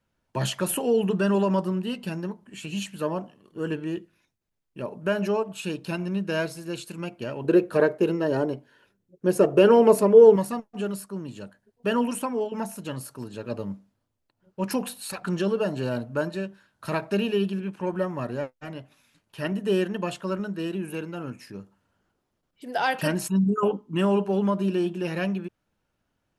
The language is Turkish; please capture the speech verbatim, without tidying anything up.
Başkası oldu ben olamadım diye kendimi şey hiçbir zaman öyle bir ya bence o şey kendini değersizleştirmek ya. O direkt karakterinden yani. Mesela ben olmasam o olmasam canı sıkılmayacak. Ben olursam o olmazsa canı sıkılacak adamın. O çok sakıncalı bence yani. Bence karakteriyle ilgili bir problem var. Yani kendi değerini başkalarının değeri üzerinden ölçüyor. Şimdi arka Kendisinin ne, ol- ne olup olmadığı ile ilgili herhangi bir